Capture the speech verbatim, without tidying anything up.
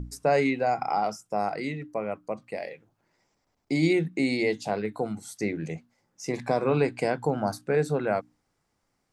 gusta ir a, hasta ir y pagar parqueadero, ir y echarle combustible. Si el carro le queda con más peso, le va